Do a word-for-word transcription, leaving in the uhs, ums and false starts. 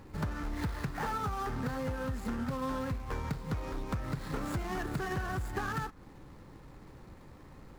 холодною зимой. Сердце раскап